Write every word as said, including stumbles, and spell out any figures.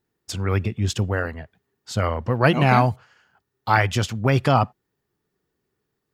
and really get used to wearing it. So, but right okay. now I just wake up